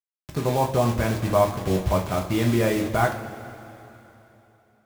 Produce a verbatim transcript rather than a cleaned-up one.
to the Locked On Fantasy Basketball Podcast. The N B A is back.